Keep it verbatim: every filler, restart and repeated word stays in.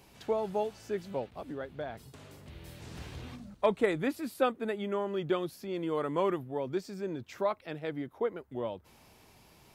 twelve volt, six volt. I'll be right back. Okay, this is something that you normally don't see in the automotive world. This is in the truck and heavy equipment world.